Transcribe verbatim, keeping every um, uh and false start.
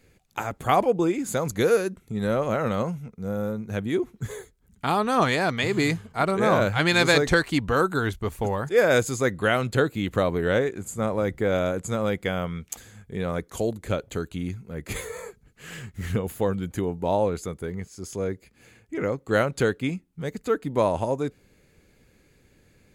Uh, probably. Sounds good. You know, I don't know. Uh, have you? I don't know. Yeah, maybe. I don't know. Yeah, I mean, I've had like, turkey burgers before. Yeah, it's just like ground turkey, probably, right? It's not like uh, it's not like um, you know, like cold cut turkey, like you know, formed into a ball or something. It's just like, you know, ground turkey. Make a turkey ball. Holiday.